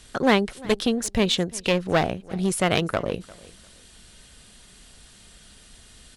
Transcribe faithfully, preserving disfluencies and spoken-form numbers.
At length the king's patience gave way, and he said angrily,